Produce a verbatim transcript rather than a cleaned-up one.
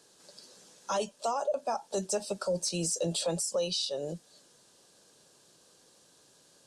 I thought about the difficulties in translation.